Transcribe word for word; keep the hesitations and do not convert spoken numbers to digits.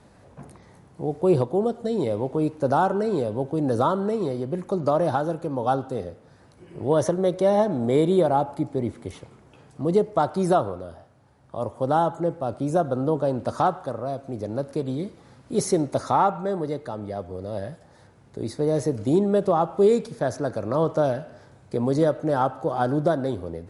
वो कोई हुकूमत नहीं है, वो कोई इक़्तिदार नहीं है, वो कोई निज़ाम नहीं है, ये बिल्कुल दौरे हाज़र के मुगालते हैं। वो असल में क्या है, मेरी और आपकी प्यूरिफिकेशन। मुझे पाकीज़ा होना है और खुदा अपने पाकीज़ा बंदों का इंतखाब कर रहा है अपनी जन्नत के लिए। इस इंतखाब में मुझे कामयाब होना है। तो इस वजह से दीन में तो आपको एक ही फ़ैसला करना होता है कि मुझे अपने आप को आलूदा नहीं होने देना।